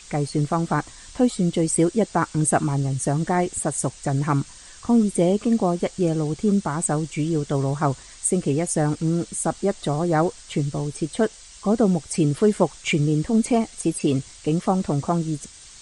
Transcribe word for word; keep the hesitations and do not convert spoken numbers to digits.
計算方法推算最少一百五十萬人上街，實屬震撼。抗議者經過一夜露天把守主要道路後，星期一上午十一左右全部撤出，嗰度目前恢復全面通車。此前警方同抗議